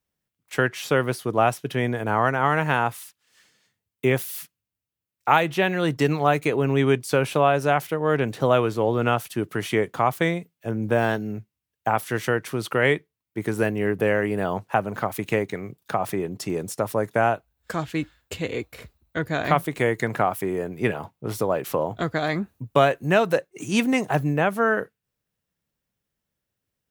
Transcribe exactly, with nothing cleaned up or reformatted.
church service would last between an hour and an hour and a half. If I generally didn't like it when we would socialize afterward until I was old enough to appreciate coffee. And then after church was great because then you're there, you know, having coffee cake and coffee and tea and stuff like that. Coffee cake. Okay. Coffee cake and coffee and, you know, it was delightful. Okay. But no, the evening, I've never...